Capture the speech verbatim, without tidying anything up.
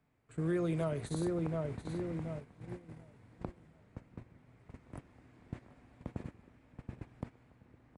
Really nice, really nice, really nice, really nice.